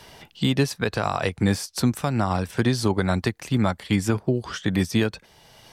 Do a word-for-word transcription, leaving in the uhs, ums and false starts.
jedes Wetterereignis zum Fanal für die sogenannte Klimakrise hochstilisiert